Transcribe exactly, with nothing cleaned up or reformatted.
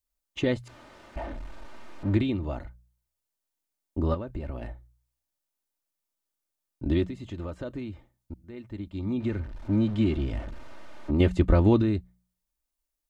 Часть Гринвар. Глава первая. две тысячи двадцатый. Дельта реки Нигер, Нигерия. Нефтепроводы